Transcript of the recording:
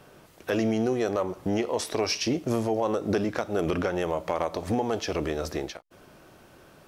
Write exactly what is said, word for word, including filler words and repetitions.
Eliminuje nam nieostrości wywołane delikatnym drganiem aparatu w momencie robienia zdjęcia.